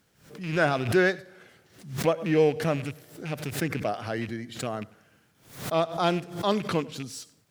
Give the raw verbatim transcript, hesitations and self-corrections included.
You know how to do it, but you'll kind of have to think about how you do it each time. Uh, and unconscious